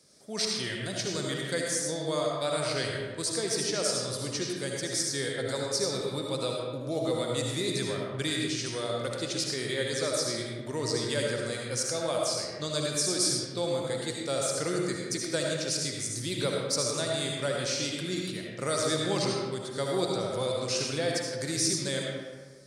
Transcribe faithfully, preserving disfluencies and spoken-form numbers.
Пушки начало мелькать слово «поражение». Пускай сейчас оно звучит в контексте оголтелых выпадов убогого Медведева, бредящего практической реализации угрозы ядерной эскалации, но налицо симптомы каких-то скрытых тектонических сдвигов в сознании правящей клики. Разве может хоть кого-то воодушевлять агрессивное